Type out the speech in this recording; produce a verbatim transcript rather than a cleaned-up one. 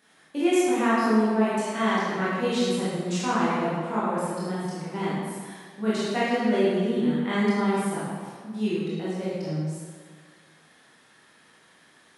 It is perhaps only right to add that my patience had been tried by the progress of domestic events, which affected Lady Lena and myself, viewed as victims.